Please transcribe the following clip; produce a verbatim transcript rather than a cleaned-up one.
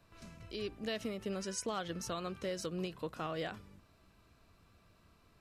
I definitivno se slažem sa onom tezom niko kao ja.